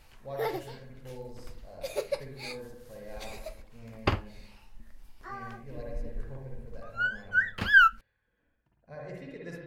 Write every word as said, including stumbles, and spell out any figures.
watching certain people's uh, big boards play out, and, and you know, like I said, you're hoping for that home run. Uh, I think at this